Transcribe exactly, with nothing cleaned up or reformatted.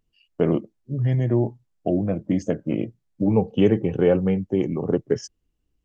pero un género o un artista que uno quiere que realmente lo represente